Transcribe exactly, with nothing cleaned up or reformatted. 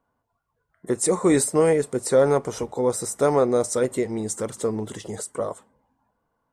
Для цього існує і спеціальна пошукова система на сайті Міністерства внутрішніх справ.